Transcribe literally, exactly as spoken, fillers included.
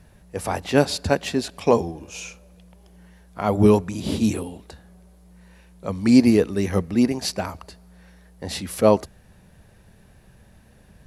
if I just touch his clothes, I will be healed. Immediately, her bleeding stopped, and she felt